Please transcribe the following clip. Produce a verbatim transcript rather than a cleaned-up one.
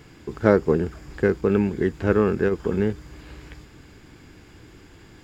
buscar, coño, que ponemos guitarra de coño.